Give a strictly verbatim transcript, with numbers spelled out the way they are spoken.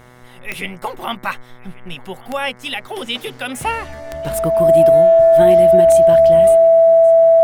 Je ne comprends pas. Mais pourquoi est-il accro aux études comme ça? Parce qu'au cours d'hydro, vingt élèves maxi par classe